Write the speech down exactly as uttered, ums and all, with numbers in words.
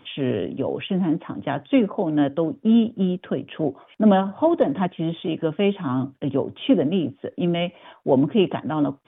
是有生产厂家最后呢都一一退出。那么 Holden 它其实是一个非常有趣的例子，因为我们可以感到呢，